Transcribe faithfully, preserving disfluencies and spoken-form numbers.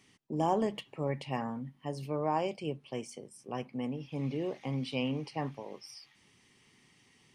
Lalitpur town has variety of places like many Hindu and Jain temples.